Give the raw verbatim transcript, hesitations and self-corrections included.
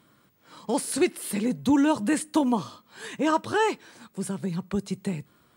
Ensuite, c'est les douleurs d'estomac. Et après, vous avez un petit aide.